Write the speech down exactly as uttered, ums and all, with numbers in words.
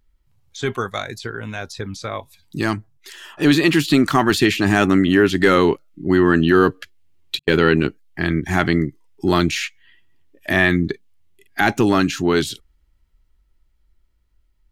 supervisor, and that's himself. Yeah. It was an interesting conversation I had with them years ago. We were in Europe together and, and having lunch. And at the lunch was